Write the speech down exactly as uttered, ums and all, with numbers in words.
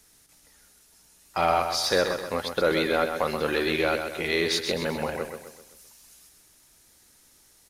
a ser nuestra vida cuando le diga que es que me muero.